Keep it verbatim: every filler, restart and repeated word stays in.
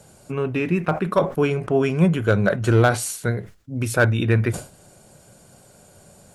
Bunuh diri tapi kok puing-puingnya juga nggak jelas eh, bisa diidentifikasi.